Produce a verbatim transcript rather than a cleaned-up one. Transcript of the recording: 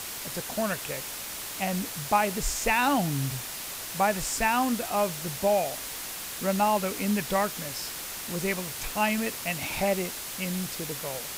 It's a corner kick. And by the sound, by the sound of the ball, Ronaldo in the darkness was able to time it and head it into the goal.